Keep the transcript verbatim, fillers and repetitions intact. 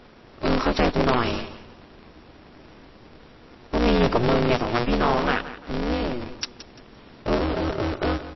เออเข้าใจกูหน่อยก็มีอยู่กับมึงเนี่ยสองคนพี่น้องอ่ะ